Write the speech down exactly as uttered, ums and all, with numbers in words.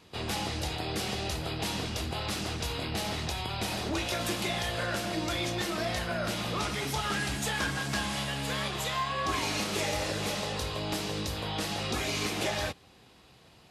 We come together, erase the letter, looking for a time and not an adventure. We can, we can.